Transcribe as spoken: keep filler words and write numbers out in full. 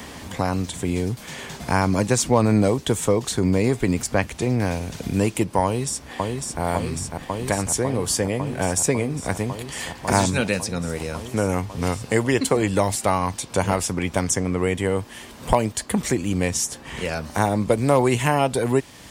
planned for you. Um, I just want to note to folks who may have been expecting uh, naked boys, boys, um, boys dancing or singing, uh, singing, I think. Um, There's no dancing on the radio. No, no, no. It would be a totally lost art to have somebody dancing on the radio. Point completely missed. Yeah. Um, but no, we had a... Re-